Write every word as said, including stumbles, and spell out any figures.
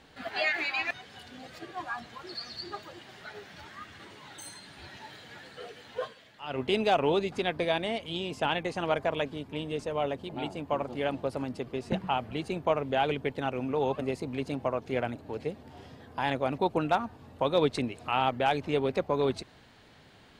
ఆ రొటీన్గా రోజు ఇచ్చినట్టుగానే ఈ శానిటేషన్ వర్కర్లకి క్లీన్ చేసే వాళ్ళకి బ్లీచింగ్ పౌడర్ తీయడం కోసం అని చెప్పేసి ఆ బ్లీచింగ్ పౌడర్ బ్యాగులు పెట్టిన రూమ్లో ఓపెన్ చేసి బ్లీచింగ్ పౌడర్ తీయడానికి పోతే ఆయనకు అనుకోకుండా పొగ వచ్చింది. ఆ బ్యాగ్ తీయబోతే పొగ వచ్చింది.